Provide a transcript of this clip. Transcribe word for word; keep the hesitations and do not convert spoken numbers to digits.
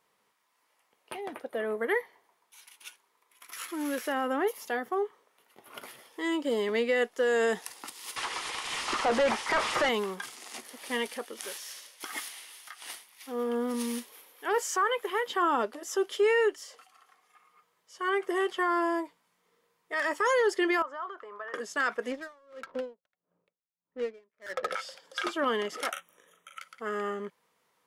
Okay, I'll put that over there. Move this out of the way, styrofoam. Okay, we got uh, a big cup thing. What kind of cup is this? Um, oh, it's Sonic the Hedgehog. It's so cute. Sonic the Hedgehog. Yeah, I thought it was going to be all Zelda themed, but it's not. But these are all really cool video game characters. This is a really nice cup. Um,